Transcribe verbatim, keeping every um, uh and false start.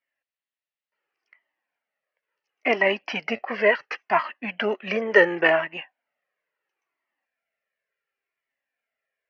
Elle a été découverte par Udo Lindenberg.